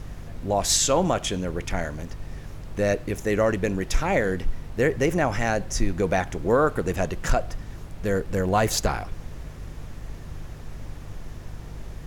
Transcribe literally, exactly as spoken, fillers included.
lost so much in their retirement that if they'd already been retired, they've now had to go back to work, or they've had to cut their, their lifestyle.